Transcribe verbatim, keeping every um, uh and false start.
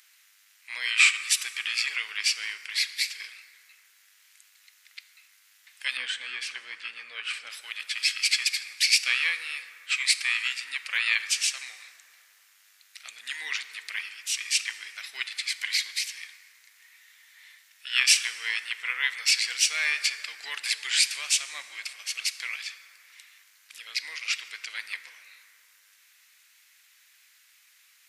Мы еще не стабилизировали свое присутствие. Конечно, если вы день и ночь находитесь в естественном состоянии, чистое видение проявится само. Оно не может не проявиться, если вы находитесь в присутствии. Если вы непрерывно созерцаете, то гордость божества сама будет вас распирать. Невозможно, чтобы этого не было.